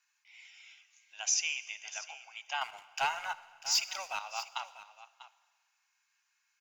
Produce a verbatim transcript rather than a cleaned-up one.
La sede della comunità montana si trovava a